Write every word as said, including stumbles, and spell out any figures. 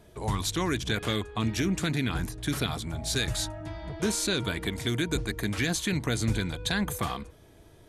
Oil Storage Depot on June twenty-ninth, two thousand six. This survey concluded that the congestion present in the tank farm